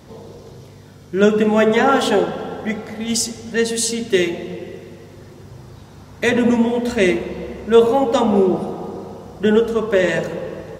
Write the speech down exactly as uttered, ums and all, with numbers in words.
Le témoignage du Christ ressuscité est de nous montrer le grand amour de notre Père